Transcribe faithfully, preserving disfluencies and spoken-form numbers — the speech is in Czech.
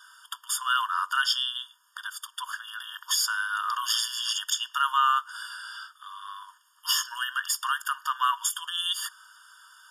autobusového nádraží, kde v tuto chvíli už se rozjíždí příprava. Už mluvíme i s projektantama o studiích.